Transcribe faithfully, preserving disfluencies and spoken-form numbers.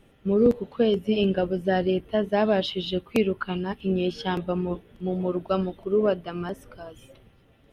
Muri uku kwezi ingabo za leta zabashije kwirukana inyeshyamba mu murwa mukuru wa Damascus.